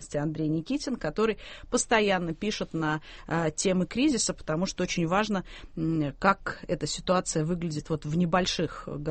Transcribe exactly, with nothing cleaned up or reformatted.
Андрей Никитин, который постоянно пишет на а, темы кризиса, потому что очень важно, как эта ситуация выглядит вот в небольших городах.